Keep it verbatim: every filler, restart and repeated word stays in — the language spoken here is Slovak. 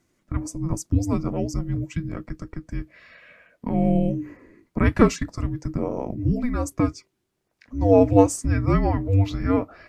Treba sa teda spoznať a naozaj vylúčiť nejaké také tie o, prekážky, ktoré by teda mohli nastať. No a vlastne zaujímavé bolo, že ja